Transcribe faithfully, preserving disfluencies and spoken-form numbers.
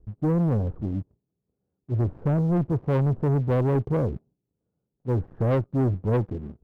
again last week with a Sunday performance of a Broadway play, The Shark is Broken.